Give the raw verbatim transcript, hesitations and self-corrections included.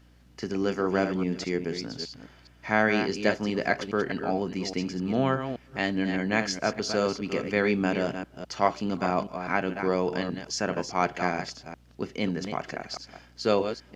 to deliver revenue to your business. Harry is definitely the expert in all of these things and more, and in our next episode we get very meta, talking about how to grow and set up a podcast within this podcast. So